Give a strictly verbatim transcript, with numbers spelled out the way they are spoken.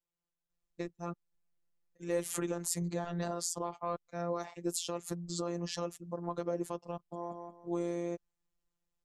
اللي هي الفريلانسنج، يعني أنا الصراحة كواحد اشتغل في الديزاين وشغال في البرمجة بقالي فترة،